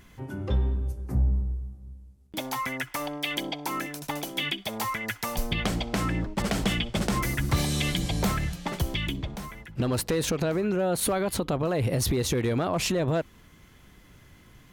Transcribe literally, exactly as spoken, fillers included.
नमस्ते श्रोताबिन र स्वागत छ तपाईलाई एसबीएस रेडियोमा अस्ट्रेलियाभर